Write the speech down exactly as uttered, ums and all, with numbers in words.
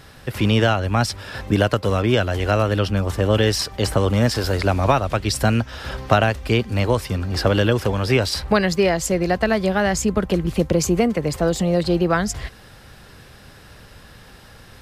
Definida, además, dilata todavía la llegada de los negociadores estadounidenses a Islamabad, a Pakistán, para que negocien. Isabel Eleuce, buenos días. Buenos días. Se dilata la llegada, sí, porque el vicepresidente de Estados Unidos, J D Vance,